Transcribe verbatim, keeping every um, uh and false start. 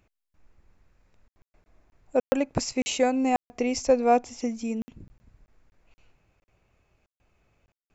ролик посвященный а триста двадцать один